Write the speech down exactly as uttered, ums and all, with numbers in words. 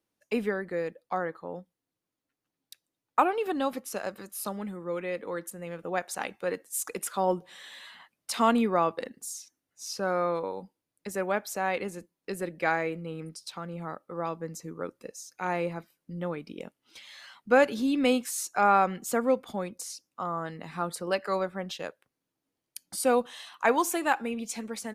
a very good article. I don't even know if it's a, if it's someone who wrote it or it's the name of the website, but it's it's called Tony Robbins. So is it a website? Is it is it a guy named Tony Har- Robbins who wrote this? I have no idea. But he makes um, several points on how to let go of a friendship. So I will say that maybe ten percent